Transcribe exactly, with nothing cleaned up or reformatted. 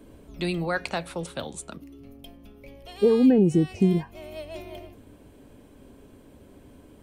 doing work that fulfills them. Eu menizephila.